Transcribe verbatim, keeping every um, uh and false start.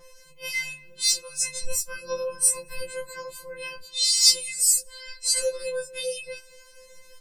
She moves into this bungalow in San Pedro, California. She's struggling with being